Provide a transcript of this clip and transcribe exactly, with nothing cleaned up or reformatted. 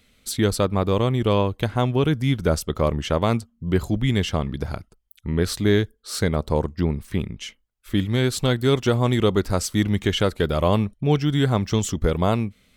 سیاستمدارانی را که همواره دیر دست به کار میشوند به خوبی نشان میدهد، مثل سناتور جون فینچ. فیلم اسنایدر جهانی را به تصویر میکشد که در آن موجودی همچون سوپرمن